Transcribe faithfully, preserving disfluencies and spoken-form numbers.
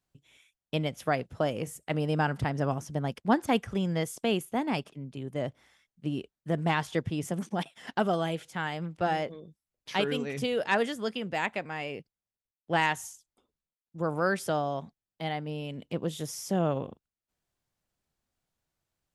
in its right place. I mean, the amount of times I've also been like, once I clean this space, then I can do the the the masterpiece of like of a lifetime. But mm-hmm. I think too, I was just looking back at my last reversal, and I mean, it was just so